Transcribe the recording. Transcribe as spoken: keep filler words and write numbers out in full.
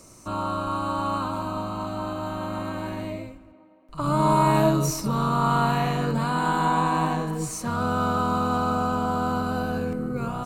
I, I'll smile at sorrow.